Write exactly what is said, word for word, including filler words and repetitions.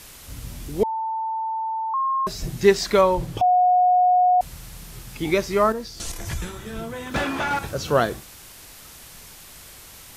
Disco. Can you guess the artist? That's right.